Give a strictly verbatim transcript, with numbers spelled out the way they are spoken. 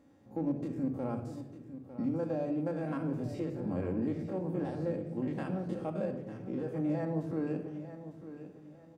كوم التكنوقراط لماذا لماذا نعمل في السياسة؟ ما وليت كوم في الأحزاب، وليت نعمل انتخابات، إذا في النهاية نوصل